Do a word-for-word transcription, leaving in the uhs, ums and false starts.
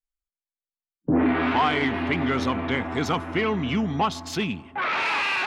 Five Fingers of Death is a film you must see.